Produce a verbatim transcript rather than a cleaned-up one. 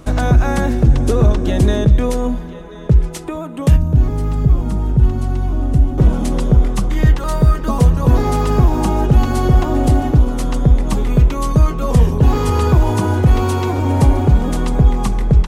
What can I do? Do do. You do do do. You do do.